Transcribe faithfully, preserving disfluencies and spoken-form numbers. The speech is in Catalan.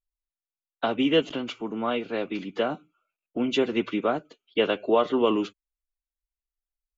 Havia de transformar i rehabilitar un jardí privat i adequar-lo a l'ús públic.